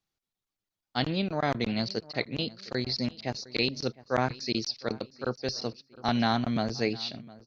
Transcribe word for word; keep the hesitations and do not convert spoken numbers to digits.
Onion routing is a technique for using cascades of proxies for the purpose of anonymization.